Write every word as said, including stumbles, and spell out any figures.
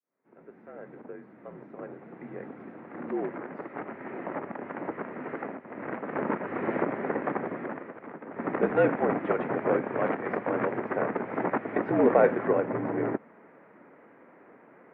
At the sound of those unsilenced V Xs, doors. There's no point judging them both like this by modern standards. It's all about the driving experience.